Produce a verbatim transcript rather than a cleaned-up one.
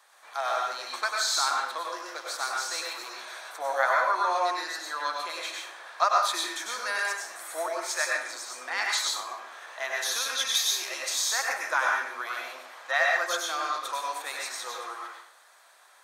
uh, the eclipse sun, totally eclipse sun safely for however long it is in your location. Up to two minutes and forty seconds is the maximum. And as soon as you see a second diamond ring, that lets you know the total phase is over.